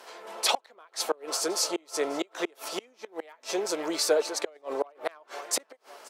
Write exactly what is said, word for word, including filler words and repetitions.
Tokamaks, for instance, used in nuclear fusion reactions and research that's going on right now, typically